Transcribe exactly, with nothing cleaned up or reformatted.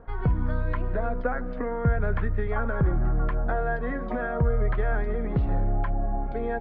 That dark floor and I'm sitting underneath. All of this now, we can't give me shit.